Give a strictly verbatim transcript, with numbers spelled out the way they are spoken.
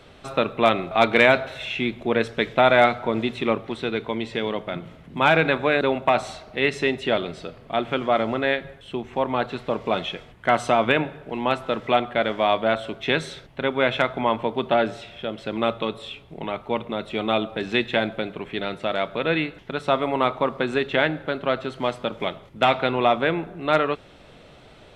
Masterplan agreat și cu respectarea condițiilor puse de Comisia Europeană. Mai are nevoie de un pas esențial însă, altfel va rămâne sub forma acestor planșe. Ca să avem un masterplan care va avea succes, trebuie, așa cum am făcut azi și am semnat toți un acord național pe zece ani pentru finanțarea apărării, trebuie să avem un acord pe zece ani pentru acest masterplan. Dacă nu-l avem, n-are rost